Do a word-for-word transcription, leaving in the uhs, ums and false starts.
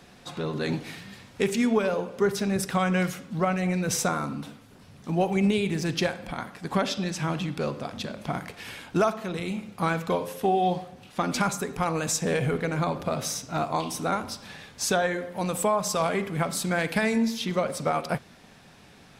building. If you will, Britain is kind of running in the sand. And what we need is a jetpack. The question is, how do you build that jetpack? Luckily, I've got four fantastic panelists here who are going to help us uh, answer that. So on the far side, we have Soumaya Keynes. She writes about